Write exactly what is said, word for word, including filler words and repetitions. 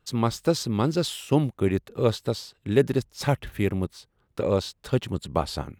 مستس منٛزس سوٚم کٔڈتھ ٲس تس لیدرِ ژھٹھ پھیرمٕژ تہٕ ٲس تھٔچمٕژ باسان۔